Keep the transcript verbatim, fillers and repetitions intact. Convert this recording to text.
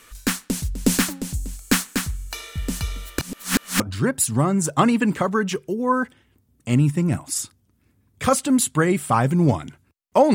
Drips, runs, uneven coverage, or anything else. Custom Spray five in one.